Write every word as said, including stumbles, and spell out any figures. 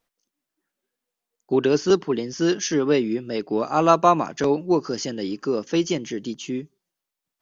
古德斯普林斯是位于美国阿拉巴马州沃克县的一个非建制地区。